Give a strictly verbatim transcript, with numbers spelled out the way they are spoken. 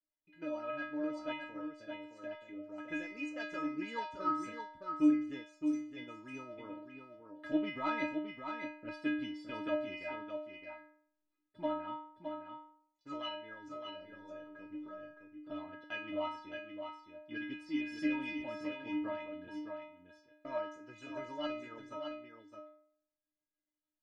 mill. I would have more respect for it than a statue of rock. Because at least that's a real person who exists in the real world. Kobe Bryant. Kobe Bryant. Rest in peace, Philadelphia guy. Philadelphia guy. Come on now. Come on now. There's a lot of murals. A lot of murals of Kobe Bryant. Kobe Bryant. Oh, I, I, we lost you. We lost you. You had a good see a salient point about Kobe Bryant. Kobe Bryant. We missed it. Oh, it's, there's, there's a lot of murals. A lot of murals up.